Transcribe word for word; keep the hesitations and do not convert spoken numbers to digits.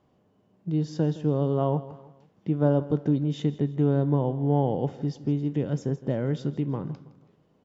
This size will allow developer to initiate the development of more office space if they assess there is a demand